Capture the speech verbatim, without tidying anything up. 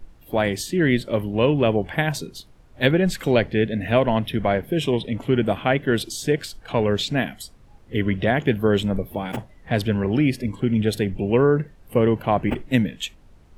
fly a series of low-level passes. Evidence collected and held onto by officials included the hiker's six color snaps. A redacted version of the file has been released, including just a blurred, photocopied image.